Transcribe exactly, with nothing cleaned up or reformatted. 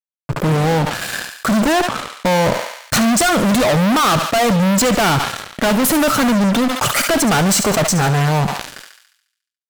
그리고 어, 당장 우리 엄마 아빠의 문제다라고 생각하는 분도 그렇게까지 많으실 것 같진 않아요.